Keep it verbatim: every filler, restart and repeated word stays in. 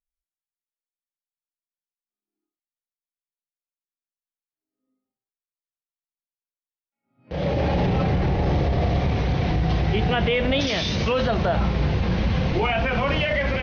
इतना तेज नहीं है, स्लो चलता है वो। ऐसे थोड़ी है कि